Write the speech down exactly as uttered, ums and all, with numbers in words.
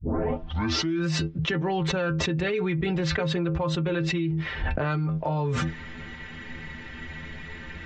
This is Gibraltar. Today we've been discussing the possibility um, of